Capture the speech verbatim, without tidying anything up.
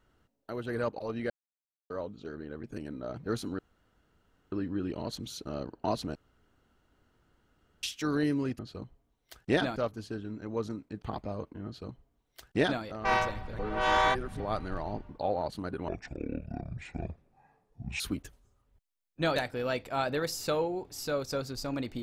I wish I could help all of you guys. They're all deserving and everything, and uh, there were some really, really awesome, uh, awesome, extremely. So, yeah, no. tough decision. It wasn't. It pop out, you know. So, yeah, no, yeah, uh, exactly. There was a lot, and they were all all awesome. I didn't want to. Sweet. No, exactly. Like uh, there were so, so, so, so, so many people.